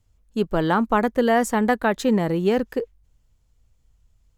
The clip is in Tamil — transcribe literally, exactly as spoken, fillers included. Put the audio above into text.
இப்பல்லாம் படத்துல சண்ட காட்சி நெறைய இருக்கு.